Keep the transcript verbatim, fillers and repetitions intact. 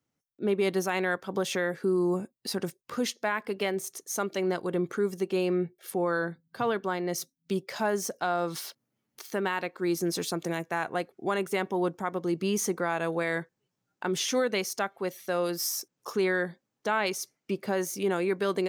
maybe a designer or publisher who sort of pushed back against something that would improve the game for colorblindness because of thematic reasons or something like that. Like one example would probably be Sagrada, where I'm sure they stuck with those clear dice because, you know, you're building